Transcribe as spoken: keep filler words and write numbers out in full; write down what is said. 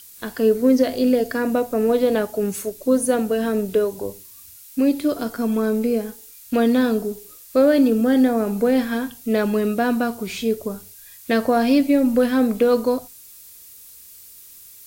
akaivunja ile kamba pamoja na kumfukuza mbweha mdogo. Mwitu akamwambia, "Mwanangu, wewe ni mwana wa mbweha na mwembamba kushikwa." Na kwa hivyo mbweha mdogo